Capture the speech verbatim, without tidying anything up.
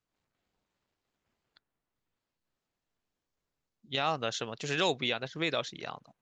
一样的是吗？就是肉不一样，但是味道是一样的。